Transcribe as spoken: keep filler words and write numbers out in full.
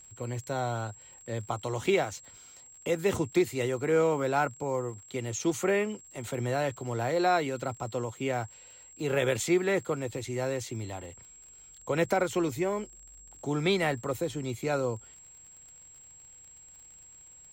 con estas eh, patologías. Es de justicia, yo creo, velar por quienes sufren enfermedades como la ELA y otras patologías irreversibles con necesidades similares. Con esta resolución culmina el proceso iniciado